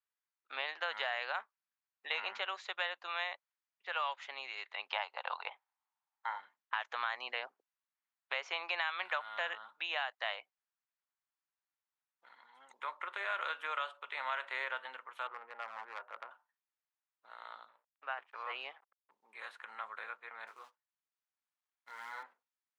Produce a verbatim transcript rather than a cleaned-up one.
मिल तो जाएगा, लेकिन चलो उससे पहले तुम्हें चलो ऑप्शन ही दे देते हैं, क्या करोगे? हार तो मान ही रहे हो। वैसे इनके नाम में डॉक्टर भी आता है। डॉक्टर तो यार जो राष्ट्रपति हमारे थे राजेंद्र प्रसाद, उनके नाम में भी आता था। आ, बात सही है, गैस करना पड़ेगा फिर मेरे को।